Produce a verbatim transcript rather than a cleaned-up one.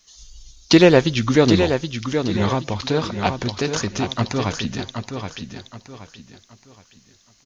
Quel est l'avis du Gouvernement? Quel est l'avis du Gouvernement? Le rapporteur a peut-être été un peu rapide. Un peu rapide. Un peu rapide. Un peu rapide.